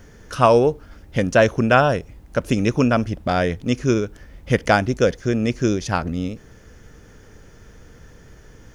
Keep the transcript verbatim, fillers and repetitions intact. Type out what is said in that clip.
เขาเห็นใจคุณได้กับสิ่งที่คุณทำผิดไปนี่คือเหตุการณ์ที่เกิดขึ้นนี่คือฉากนี้